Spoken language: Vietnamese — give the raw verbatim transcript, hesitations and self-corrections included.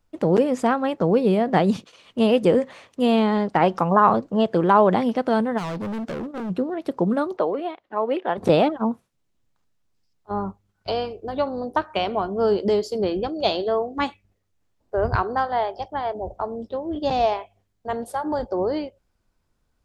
Tuổi, sáu mấy tuổi gì á, tại vì nghe cái chữ nghe tại còn lâu nghe từ lâu rồi đã nghe cái tên nó rồi cho nên tưởng chú nó chắc cũng lớn tuổi á, đâu biết là nó trẻ đâu. Ờ. Ê, nói chung tất cả mọi người đều suy nghĩ giống vậy luôn mày. Tưởng ổng đâu là chắc là một ông chú già năm sáu mươi tuổi